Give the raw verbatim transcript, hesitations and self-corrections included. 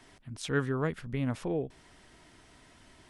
and serve you right for being a fool.